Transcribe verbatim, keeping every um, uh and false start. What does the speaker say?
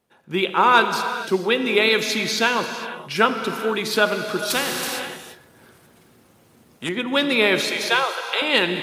The odds to win the A F C South jumped to forty-seven percent. You could win the A F C South and